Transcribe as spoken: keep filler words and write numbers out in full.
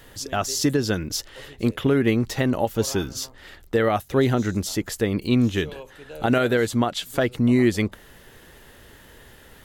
our citizens, including ten officers. There are three hundred sixteen injured. I know there is much fake news in